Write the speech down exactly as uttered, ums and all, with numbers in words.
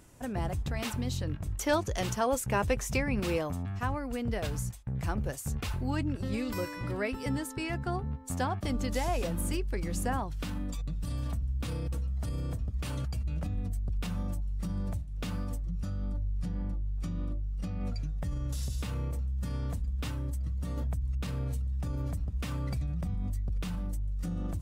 automatic transmission, tilt and telescopic steering wheel, power windows, compass. Wouldn't you look great in this vehicle? Stop in today and see for yourself.